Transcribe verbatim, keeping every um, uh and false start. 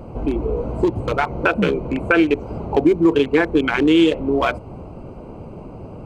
صدفه بحته، فبيسلم او بيبلغ الجهات المعنيه انه